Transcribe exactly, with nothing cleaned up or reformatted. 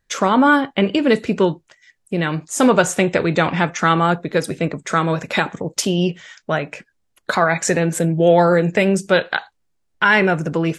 trauma. And even if people, you know, some of us think that we don't have trauma because we think of trauma with a capital T, like car accidents and war and things. But I'm of the belief